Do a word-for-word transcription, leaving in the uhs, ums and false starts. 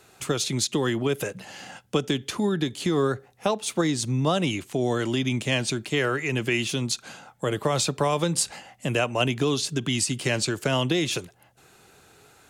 interesting story with it. But the Tour de Cure helps raise money for leading cancer care innovations right across the province, and that money goes to the B C Cancer Foundation.